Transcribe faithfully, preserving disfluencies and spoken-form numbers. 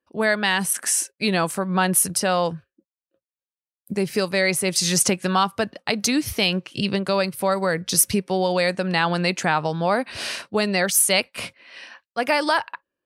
wear masks, you know, for months until they feel very safe to just take them off. But I do think even going forward, just people will wear them now when they travel more, when they're sick. Like I love,